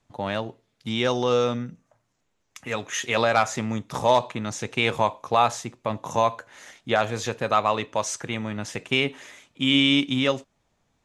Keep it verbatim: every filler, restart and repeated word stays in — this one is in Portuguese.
com ele e ele, ele, ele era assim muito rock e não sei o quê, rock clássico, punk rock, e às vezes até dava ali para o screamo e não sei o quê, e, e ele